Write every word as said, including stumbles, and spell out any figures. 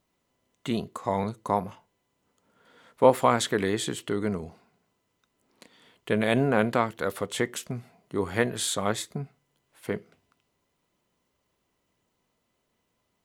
Din konge kommer. Hvorfra jeg skal læse et stykke nu. Den anden andagt er fra teksten Johannes seksten, fem.